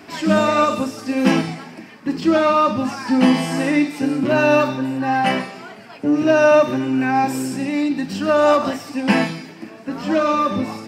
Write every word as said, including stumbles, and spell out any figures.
Troubles do, the troubles do sing to love and I, love and I sing the troubles do, the troubles